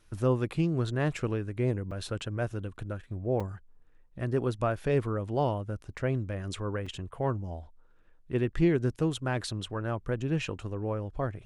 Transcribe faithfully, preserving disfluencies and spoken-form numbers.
Though the king was naturally the gainer by such a method of conducting war, and it was by favor of law that the train bands were raised in Cornwall, it appeared that those maxims were now prejudicial to the royal party.